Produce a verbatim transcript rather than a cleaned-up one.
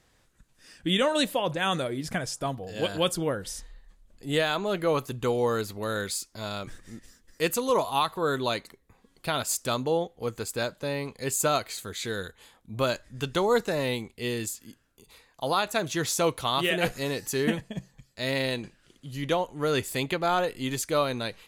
You don't really fall down, though. You just kind of stumble. Yeah. What, what's worse? Yeah, I'm going to go with the door is worse. Um, it's a little awkward, like, kind of stumble with the step thing. It sucks for sure. But the door thing is, a lot of times you're so confident yeah. in it, too. And you don't really think about it. You just go and, like,